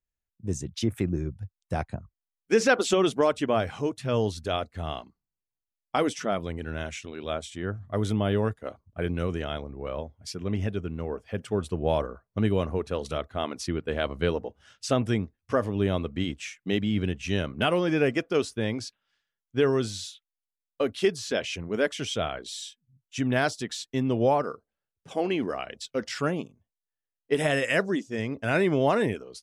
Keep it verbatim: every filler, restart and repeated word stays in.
Visit jiffy lube dot com. This episode is brought to you by Hotels dot com. I was traveling internationally last year. I was in Mallorca. I didn't know the island well. I said, let me head to the north, head towards the water. Let me go on Hotels dot com and see what they have available. Something preferably on the beach, maybe even a gym. Not only did I get those things, there was a kids session with exercise, gymnastics in the water, pony rides, a train. It had everything, and I didn't even want any of those